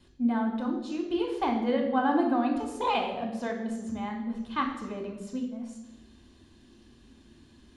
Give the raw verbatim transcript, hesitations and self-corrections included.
Now don't you be offended at what I'm a-going to say, observed Missus Man with captivating sweetness.